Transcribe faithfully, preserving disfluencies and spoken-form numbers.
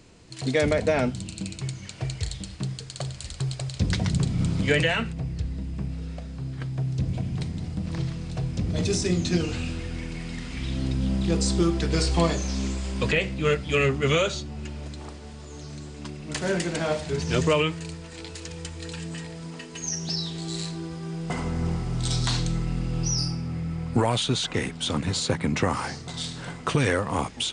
You going back down? You going down? I just seem to get spooked at this point. Okay, you want to you want to reverse? I'm afraid I'm going to have to. No problem. Ross escapes on his second try. Claire opts